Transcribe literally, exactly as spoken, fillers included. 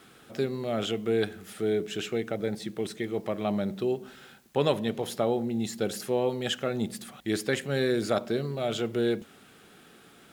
Tym, żeby w przyszłej kadencji polskiego parlamentu ponownie powstało Ministerstwo Mieszkalnictwa. Jesteśmy za tym, ażeby